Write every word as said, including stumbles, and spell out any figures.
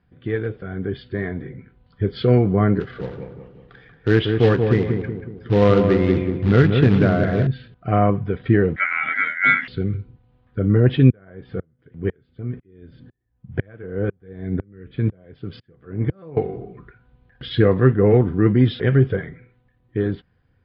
getteth understanding. It's so wonderful. Verse fourteen, for the merchandise of the fear of God, the merchandise of wisdom is better than the merchandise of silver and gold. Silver, gold, rubies, everything is